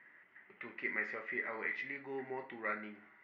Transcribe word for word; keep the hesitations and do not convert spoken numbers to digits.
to keep myself fit I will actually go more to running